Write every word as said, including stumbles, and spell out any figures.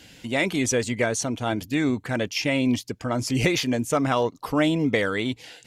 Yankees, as you guys sometimes do, kind of change the pronunciation and somehow Craneberry